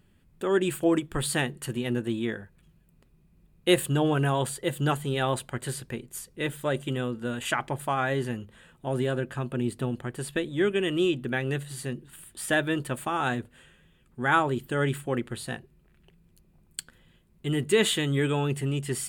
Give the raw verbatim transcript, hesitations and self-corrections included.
thirty to forty percent to the end of the year. If no one else, if nothing else participates. If, like, you know, the Shopifys and all the other companies don't participate, you're going to need the Magnificent seven to five rally thirty to forty percent. In addition, you're going to need to